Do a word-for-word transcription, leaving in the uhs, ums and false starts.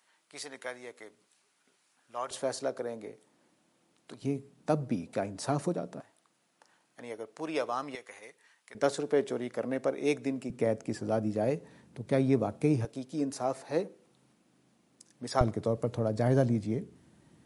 किसी ने कह दिया कि लॉर्ड्स फैसला करेंगे, तो ये तब भी क्या इंसाफ हो जाता है? यानी अगर पूरी आवाम ये कहे कि दस रुपए चोरी करने पर एक दिन की कैद की सज़ा दी जाए, तो क्या ये वाकई हकीकी इंसाफ है? मिसाल के तौर पर थोड़ा जायज़ा लीजिए